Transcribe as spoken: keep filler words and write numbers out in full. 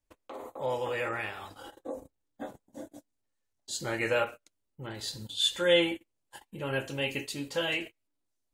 all the way around. Snug it up nice and straight. You don't have to make it too tight.